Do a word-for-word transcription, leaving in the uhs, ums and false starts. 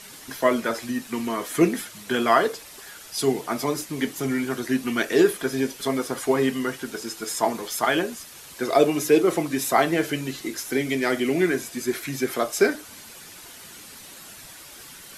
Fall das Lied Nummer fünf, The Light. So, ansonsten gibt es natürlich noch das Lied Nummer elf, das ich jetzt besonders hervorheben möchte, das ist The Sound of Silence. Das Album selber vom Design her finde ich extrem genial gelungen, es ist diese fiese Fratze.